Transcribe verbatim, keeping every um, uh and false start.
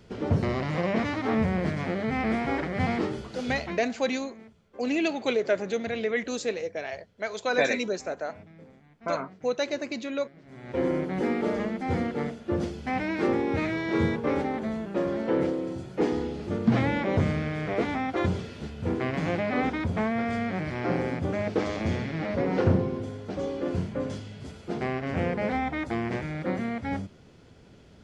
तो मैं done for you उन्हीं लोगों को लेता था जो मेरा लेवल टू से लेकर आए, मैं उसको अलग से नहीं बेचता था। तो हाँ। होता क्या था कि जो लोग